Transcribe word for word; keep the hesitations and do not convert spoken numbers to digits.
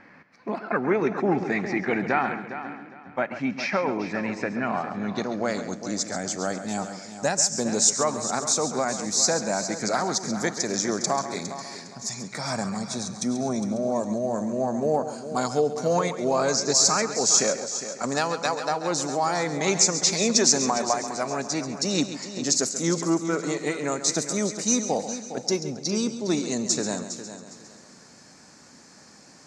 A lot of really cool things he could have done. But he chose, and he said, no, I'm going to get away with these guys right now. That's been the struggle. I'm so glad you said that, because I was convicted as you were talking. I'm thinking, God, am I just doing more, more, more, more? My whole point was discipleship. I mean, that was, that, that was why I made some changes in my life, because I want to dig deep in just a few group of, you know, just a few people, but dig deeply into them.